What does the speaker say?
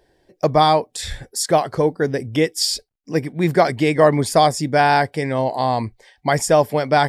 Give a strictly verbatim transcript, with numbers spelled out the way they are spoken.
about Scott Coker that gets, like, we've got Gegard Mousasi back, you know, um, myself went back